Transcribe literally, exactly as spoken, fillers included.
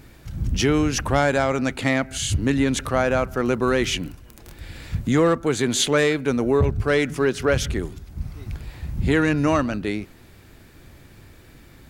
Jews cried out in the camps. Millions cried out for liberation. Europe was enslaved and the world prayed for its rescue. Here in Normandy,